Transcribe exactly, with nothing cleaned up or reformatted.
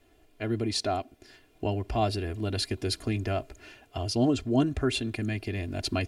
Everybody stop. While we're positive, let us get this cleaned up. Uh, as long as one person can make it in, that's my